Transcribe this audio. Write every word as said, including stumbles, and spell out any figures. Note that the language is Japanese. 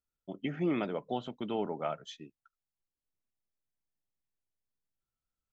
湯布院までは高速道路があるし、